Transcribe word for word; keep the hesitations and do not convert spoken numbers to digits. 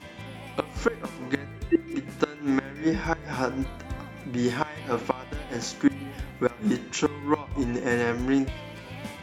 Afraid of getting eaten, Mary hid behind her father and screamed while he threw rocks in an enemy.